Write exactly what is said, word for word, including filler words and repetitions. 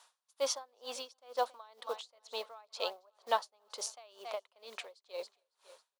This uneasy state of mind which sets me writing with nothing to say that can interest you.